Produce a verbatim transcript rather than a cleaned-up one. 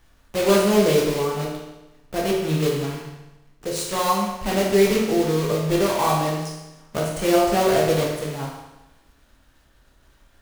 There was no label on it, but it needed none. The strong, penetrating odor of bitter almonds was telltale evidence enough.